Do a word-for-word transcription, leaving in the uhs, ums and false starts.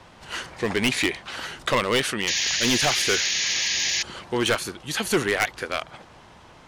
from beneath you, coming away from you, and you'd have to, what would you have to do? You'd have to react to that.